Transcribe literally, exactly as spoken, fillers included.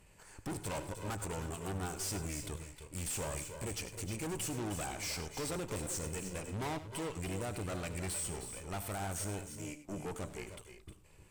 Purtroppo Macron non ha seguito i suoi precetti. Mikevutsu Duvascio, cosa ne pensa del motto gridato dall'aggressore, la frase di Ugo Capetto?